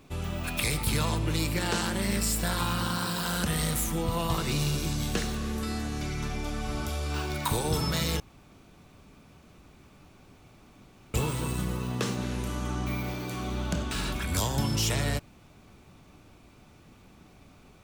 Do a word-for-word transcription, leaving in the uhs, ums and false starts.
Che ti obbliga a restare fuori come non c'è